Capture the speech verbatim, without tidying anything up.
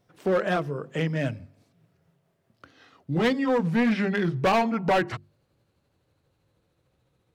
forever. Amen. When your vision is bounded by time,